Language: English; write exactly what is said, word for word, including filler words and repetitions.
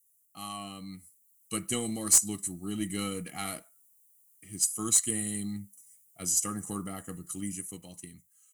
Um, but Dylan Morris looked really good at his first game as a starting quarterback of a collegiate football team.